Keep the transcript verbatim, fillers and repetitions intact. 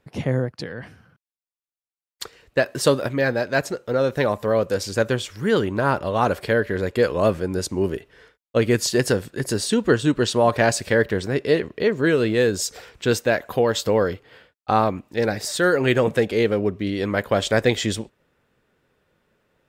character. That so man, that that's another thing I'll throw at this is that there's really not a lot of characters that get love in this movie. Like it's it's a it's a super super small cast of characters, and they, it it really is just that core story. Um, and I certainly don't think Ava would be in my question. I think she's